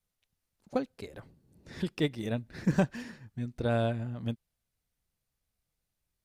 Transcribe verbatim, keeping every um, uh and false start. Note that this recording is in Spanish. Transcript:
Cualquiera, el que quieran. Mientras,